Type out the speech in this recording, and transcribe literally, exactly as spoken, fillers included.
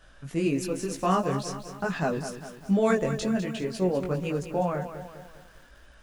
These was his father's, a house more than two hundred years old when he was born.